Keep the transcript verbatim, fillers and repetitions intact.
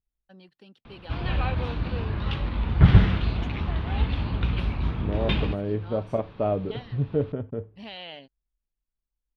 O amigo tem que pegar um... Nossa, mas Nossa, afastado. É. é.